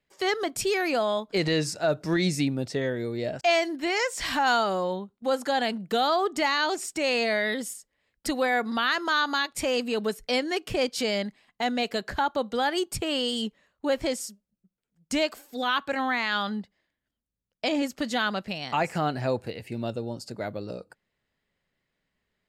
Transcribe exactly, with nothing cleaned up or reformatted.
femme material. It is a breezy material, yes. And this hoe was gonna go downstairs to where my mom Octavia was in the kitchen and make a cup of bloody tea with his dick flopping around in his pajama pants. I can't help it if your mother wants to grab a look.